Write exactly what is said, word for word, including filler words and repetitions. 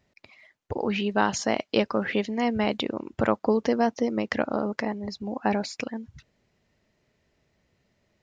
Používá se jako živné médium pro kultivaci mikroorganismů a rostlin.